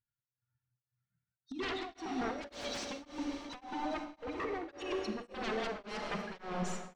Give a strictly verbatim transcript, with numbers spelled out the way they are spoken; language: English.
You don't have to know it, just popular, or you don't need to before the love of girls.